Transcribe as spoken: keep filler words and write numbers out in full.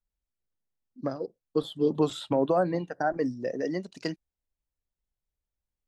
ما هو بص بص موضوع ان انت تعمل اللي انت بتتكلم